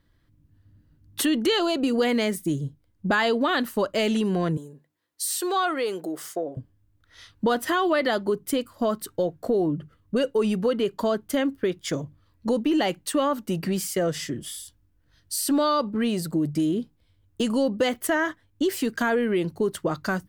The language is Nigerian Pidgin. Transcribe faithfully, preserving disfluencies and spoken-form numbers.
Today wey be Wednesday, by one for early morning, small rain go fall. But how weather go take hot or cold, wey oyibo dey call temperature, go be like twelve degrees Celsius. Small breeze go dey. E go better if you carry raincoat waka